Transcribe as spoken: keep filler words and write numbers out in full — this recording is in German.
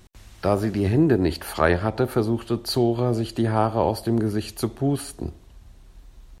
Da sie die Hände nicht frei hatte, versuchte Zora, sich die Haare aus dem Gesicht zu pusten.